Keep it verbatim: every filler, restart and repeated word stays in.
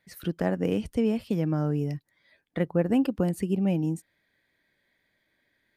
disfrutar de este viaje llamado vida. Recuerden que pueden seguirme en Instagram